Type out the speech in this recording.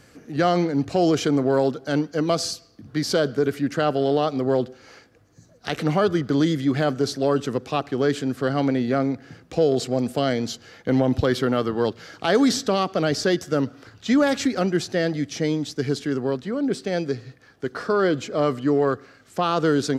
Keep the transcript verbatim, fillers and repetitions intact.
young and Polish in the world, and it must be said that if you travel a lot in the world, I can hardly believe you have this large of a population for how many young Poles one finds in one place or another world. I always stop and I say to them, do you actually understand you changed the history of the world? Do you understand the, the courage of your fathers and